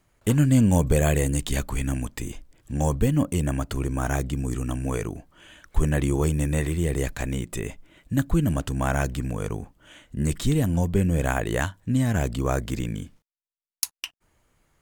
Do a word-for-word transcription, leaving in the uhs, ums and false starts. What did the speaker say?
Ĩno nĩ ng'ombe ĩrarĩa nyeki hakuhĩ na mũtĩ. Ng'ombe ĩno ĩna matũrĩ ma rangi mũirũ na mwerũ. Kwĩna riũa inene rĩrĩa rĩakanĩte na kwĩna matu ma rangi mwerũ. Nyeki ĩrĩa ng'ombe ĩno ĩrarĩa nĩ ya rangi wa ngirini.